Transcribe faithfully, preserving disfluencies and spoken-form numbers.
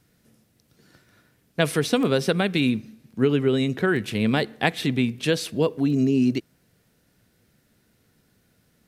Now, for some of us, that might be really, really encouraging. It might actually be just what we need.